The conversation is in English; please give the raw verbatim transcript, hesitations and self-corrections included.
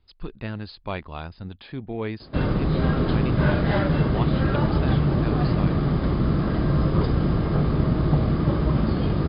put down his spyglass, and the two boys into the waiting room watched the procession outside.